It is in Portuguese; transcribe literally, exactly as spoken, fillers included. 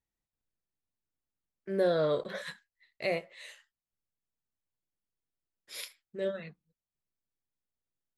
Não, é, não é.